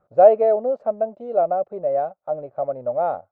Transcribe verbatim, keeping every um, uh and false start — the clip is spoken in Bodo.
जायगायावनो सानदांथि लाना फैनाया आंनि खामानि नङा।